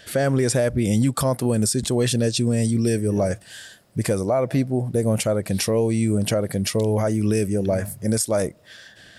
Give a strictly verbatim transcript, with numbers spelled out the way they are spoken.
family is happy, and you comfortable in the situation that you in, you live your life. Because a lot of people, they're going to try to control you and try to control how you live your life. And it's like,